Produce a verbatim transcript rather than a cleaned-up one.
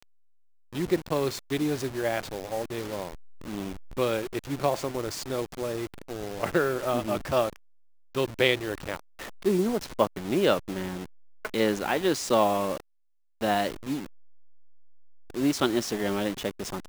You can post videos of your asshole all day long, mm. but if you call someone a snowflake or uh, mm-hmm. a cuck, they'll ban your account. Dude, you know what's fucking me up, man? Is I just saw that, you, at least on Instagram, I didn't check this on